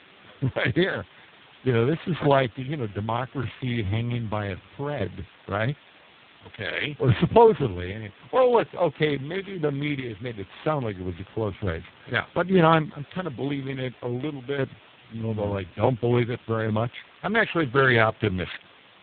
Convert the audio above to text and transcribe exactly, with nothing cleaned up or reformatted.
right here. You know, this is like, you know, democracy hanging by a thread, right? Okay. Or supposedly. Well, look, okay, maybe the media has made it sound like it was a close race. Yeah. But, you know, I'm, I'm kind of believing it a little bit, although I don't believe it very much. I'm actually very optimistic.